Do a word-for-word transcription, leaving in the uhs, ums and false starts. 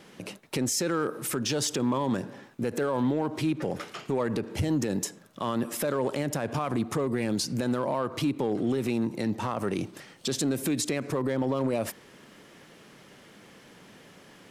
Consider for just a moment that there are more people who are dependent on federal anti-poverty programs than there are people living in poverty. Just in the food stamp program alone, we have